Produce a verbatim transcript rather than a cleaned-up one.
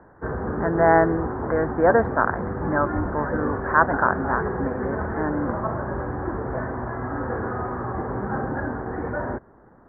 And then there's the other side, you know, people who haven't gotten vaccinated. And